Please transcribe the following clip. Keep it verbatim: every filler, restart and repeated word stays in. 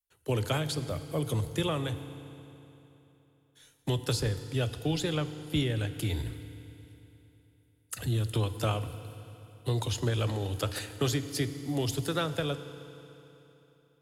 Puoli kahdeksalta alkanut tilanne, mutta se jatkuu siellä vieläkin. Ja tuota, onkos meillä muuta? No sit, sit muistutetaan tällä